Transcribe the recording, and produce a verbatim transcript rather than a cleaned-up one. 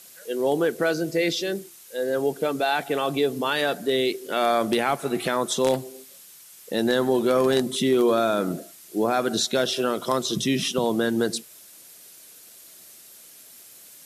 enrollment presentation, and then we'll come back and I'll give my update uh, on behalf of the council, and then we'll go into, um, we'll have a discussion on constitutional amendments.